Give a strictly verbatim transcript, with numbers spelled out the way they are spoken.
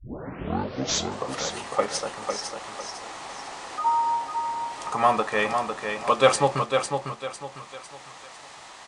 Five seconds, five seconds. Command okay, command okay. But there's not, but there's not, but there's not, but there's not, but there's not.